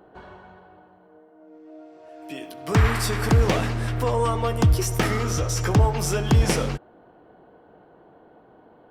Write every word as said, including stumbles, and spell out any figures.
Підбиті крила, поламані кістки за склом заліза.